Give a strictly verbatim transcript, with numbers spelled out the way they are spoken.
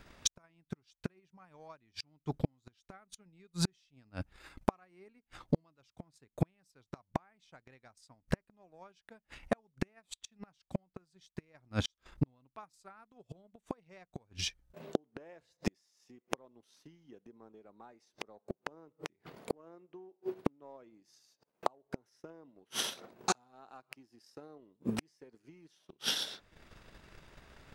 está entre os três maiores, junto com os Estados Unidos e China. Para ele, uma das consequências da baixa agregação tecnológica é o déficit nas contas externas. No ano passado, o rombo foi recorde. O déficit se pronuncia de maneira mais preocupante quando nós alcançamos a aquisição de serviços